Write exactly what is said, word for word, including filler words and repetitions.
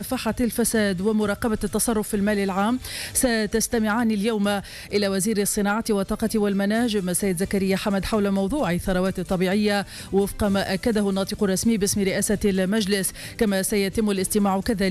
مكافحة الفساد ومراقبة التصرف المالي العام ستستمعان اليوم إلى وزير الصناعة والطاقة والمناجم السيد زكريا حمد حول موضوع الثروات الطبيعية وفق ما أكده الناطق الرسمي باسم رئاسة المجلس. كما سيتم الاستماع كذلك